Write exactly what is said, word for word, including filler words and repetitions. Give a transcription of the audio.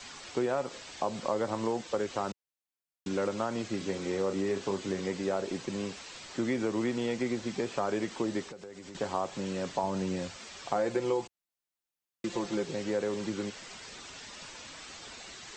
तो यार अब अगर हम लोग परेशान लड़ना नहीं सीखेंगे और ये सोच लेंगे कि यार इतनी, क्योंकि ज़रूरी नहीं है कि किसी के शारीरिक कोई दिक्कत है, किसी के हाथ नहीं है, पाँव नहीं है। आए दिन लोग सोच लेते हैं कि अरे उनकी